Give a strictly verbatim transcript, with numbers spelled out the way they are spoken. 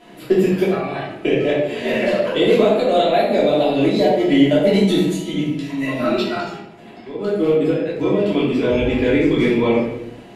Ini bahkan orang lain nggak bakal ngeliat ini, tapi dicuci. Gue mah cuma bisa, gue mah cuma bisa ngedit dari bagian luar